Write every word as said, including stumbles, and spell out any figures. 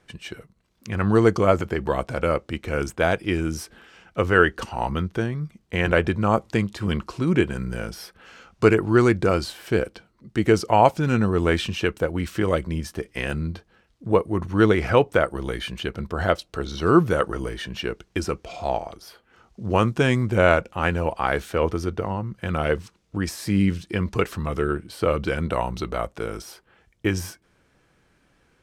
relationship. And I'm really glad that they brought that up, because that is a very common thing. And I did not think to include it in this, but it really does fit, because often in a relationship that we feel like needs to end, what would really help that relationship and perhaps preserve that relationship is a pause. One thing that I know I've felt as a Dom, and I've received input from other subs and Doms about this, is